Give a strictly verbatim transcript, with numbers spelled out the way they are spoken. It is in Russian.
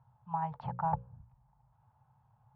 мальчика